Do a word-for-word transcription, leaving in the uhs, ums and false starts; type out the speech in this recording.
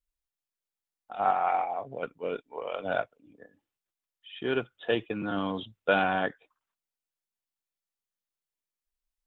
Ah, what what what happened here? Should have taken those back.